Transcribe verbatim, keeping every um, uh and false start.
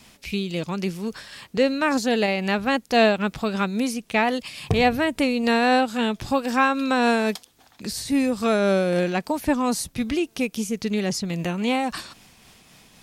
puis les rendez-vous de Marjolaine. À vingt heures, un programme musical et à vingt et une heures, un programme euh, sur euh, la conférence publique qui s'est tenue la semaine dernière